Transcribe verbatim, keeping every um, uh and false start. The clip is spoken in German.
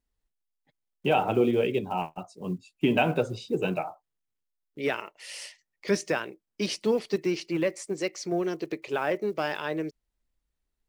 Ja, hallo lieber Egenhard und vielen Dank, dass ich hier sein darf. Ja, Christian, ich durfte dich die letzten sechs Monate begleiten bei einem